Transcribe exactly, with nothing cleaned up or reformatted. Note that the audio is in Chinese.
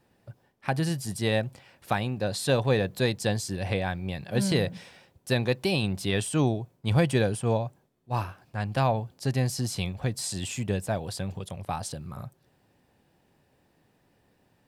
它就是直接反映的社会的最真实的黑暗面，而且整个电影结束你会觉得说哇，难道这件事情会持续的在我生活中发生吗？